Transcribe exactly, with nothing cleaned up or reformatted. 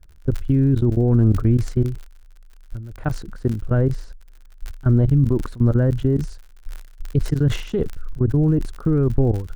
The pews are worn and greasy, and the cassocks in place, and the hymn books on the ledges. It is a ship with all its crew aboard,